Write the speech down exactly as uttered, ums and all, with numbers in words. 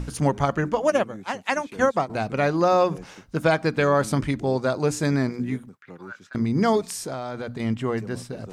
it's more popular, but whatever. I, I don't care about that. But I love the fact that there are some people that listen and you send me notes uh, that they enjoyed this episode.